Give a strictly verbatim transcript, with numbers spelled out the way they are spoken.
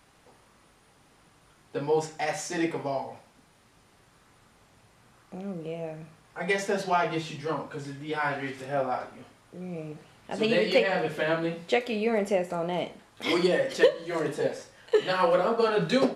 The most acidic of all. Oh, yeah. I guess that's why it gets you drunk, because it dehydrates the hell out of you. Mm. I so think there you, you have it, family. Check your urine test on that. Oh, yeah, check your urine test. Now, what I'm going to do